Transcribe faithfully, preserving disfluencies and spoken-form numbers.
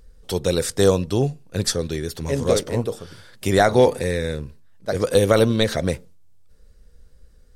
το τελευταίο του, δεν ξέρω αν το είδες, το μαυρό άσπρο. Κυριάκο, ε, έβαλε με χαμέ.